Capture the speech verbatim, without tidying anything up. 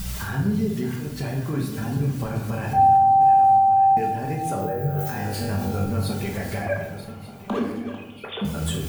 हामीले देख्न चाहेको स्थानीय परम्परा निर्धारित चलाइ व्यवस्था योजना गर्न नसकेका कारण हजुर